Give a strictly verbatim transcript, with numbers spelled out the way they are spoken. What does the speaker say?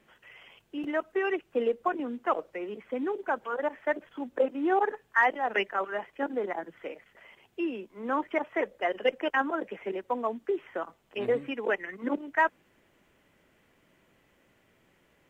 Y lo peor es que le pone un tope, dice, nunca podrá ser superior a la recaudación del ANSES. Y no se acepta el reclamo de que se le ponga un piso. Es uh-huh. decir, bueno, nunca